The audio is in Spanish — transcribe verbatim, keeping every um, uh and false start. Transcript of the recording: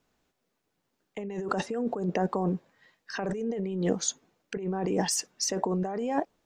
En educación cuenta con: jardín de niños, primarias, secundaria